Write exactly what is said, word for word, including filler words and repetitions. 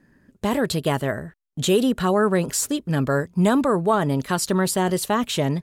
better together. J D Power ranks Sleep Number number one in customer satisfaction